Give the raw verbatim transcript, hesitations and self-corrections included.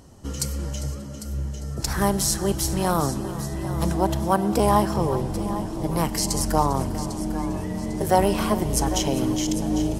Time sweeps me on, and what one day I hold, the next is gone. The very heavens are changed,